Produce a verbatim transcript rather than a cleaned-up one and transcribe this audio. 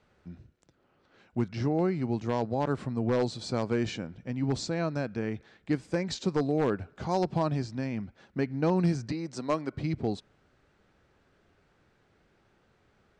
With joy you will draw water from the wells of salvation, and you will say on that day, give thanks to the Lord, call upon his name, make known his deeds among the peoples.